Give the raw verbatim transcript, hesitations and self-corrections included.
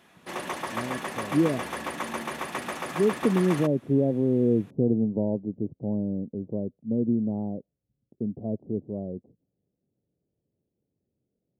Okay. Yeah. This to me is like whoever is sort of involved at this point is like maybe not in touch with like